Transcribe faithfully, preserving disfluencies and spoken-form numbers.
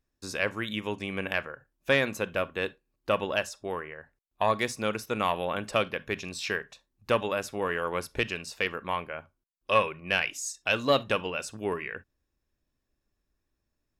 is every evil demon ever. Fans had dubbed it Double S Warrior. August noticed the novel and tugged at Pigeon's shirt. Double S Warrior was Pigeon's favorite manga. Oh, nice. I love Double S Warrior.